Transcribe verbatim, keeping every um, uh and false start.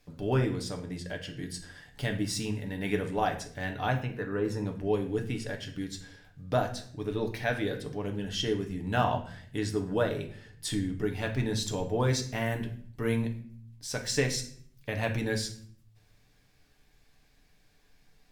a boy with some of these attributes can be seen in a negative light. And I think that raising a boy with these attributes, but with a little caveat of what I'm going to share with you now, is the way to bring happiness to our boys and bring success and happiness